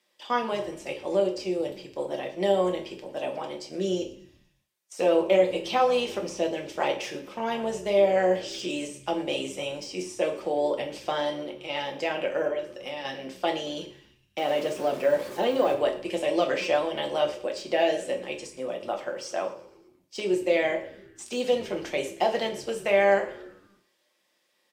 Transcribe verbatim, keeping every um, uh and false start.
time with and say hello to, and people that I've known and people that I wanted to meet. So Erica Kelly from Southern Fried True Crime was there. She's amazing. She's so cool and fun and down to earth and funny. And I just loved her. And I knew I would because I love her show and I love what she does. And I just knew I'd love her. So she was there. Stephen from Trace Evidence was there.